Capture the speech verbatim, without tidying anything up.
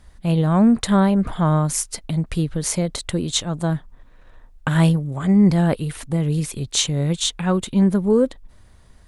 A long time passed, and people said to each other, "I wonder if there is a church out in the wood?"